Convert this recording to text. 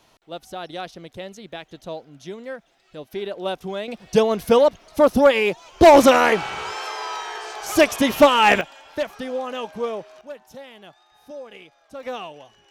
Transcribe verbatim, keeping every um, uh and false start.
Left side, Yasha McKenzie, back to Talton Junior He'll feed it left wing. Dylan Phillip for three. Bullseye! sixty-five fifty-one Oakville with ten forty to go.